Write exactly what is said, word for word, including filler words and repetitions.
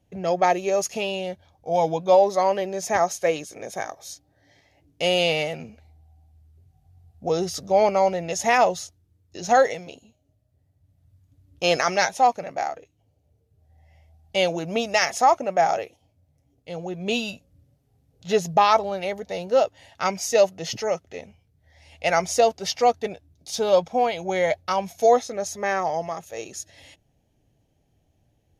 nobody else can, or what goes on in this house stays in this house. And what's going on in this house is hurting me. And I'm not talking about it. And with me not talking about it, and with me just bottling everything up, I'm self-destructing. And I'm self-destructing to a point where I'm forcing a smile on my face.